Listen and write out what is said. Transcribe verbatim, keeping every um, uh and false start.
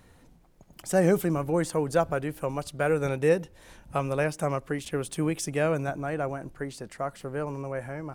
say hopefully my voice holds up. I do feel much better than I did. Um, the last time I preached here was two weeks ago, and that night I went and preached at Troxerville, and on the way home I